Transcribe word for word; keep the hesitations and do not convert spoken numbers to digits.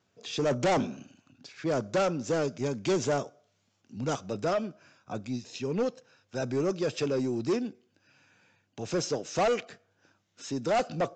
של אדם, לפי אדם זה הגזע מונח בדם, הציונות והביולוגיה של היהודים, פרופסור פלק, סדרת